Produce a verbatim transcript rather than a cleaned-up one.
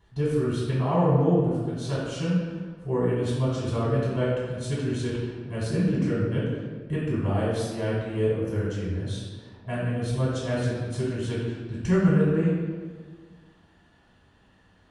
differs in our mode of conception, for inasmuch as our intellect considers it as indeterminate, it derives the idea of their genus, and inasmuch as it considers it determinately,